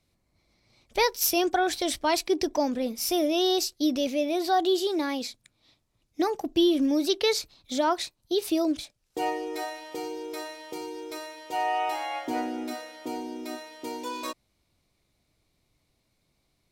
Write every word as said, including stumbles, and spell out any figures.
Pede sempre aos teus pais que te comprem C Ds e D V Ds originais. Não copies músicas, jogos e filmes.